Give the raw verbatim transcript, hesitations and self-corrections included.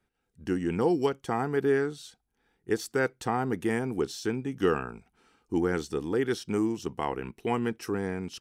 Do you know what time it is? It's that time again with Cindy Gurn, who has the latest news about employment trends,